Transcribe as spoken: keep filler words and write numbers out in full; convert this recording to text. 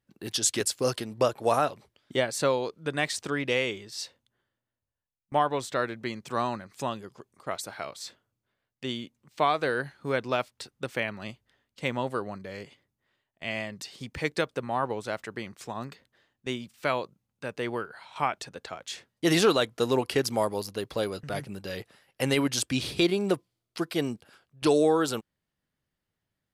it just gets fucking buck wild. Yeah, so the next three days, marbles started being thrown and flung ac- across the house. The father, who had left the family, came over one day, and he picked up the marbles after being flung. They felt that they were hot to the touch. Yeah, these are like the little kids' marbles that they play with mm-hmm. back in the day, and they would just be hitting the freaking doors and